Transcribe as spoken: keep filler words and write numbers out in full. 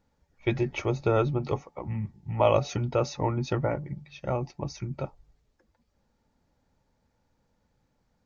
Wittich was the husband of Malasuntha's only surviving child, Masunta.